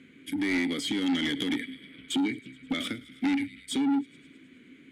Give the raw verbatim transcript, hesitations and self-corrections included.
de evasión aleatoria. Sube, baja, mira, sube.